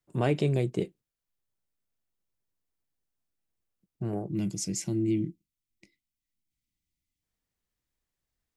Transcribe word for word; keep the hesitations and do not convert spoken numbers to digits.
マイケンがいて、もうなんかそれさんにん、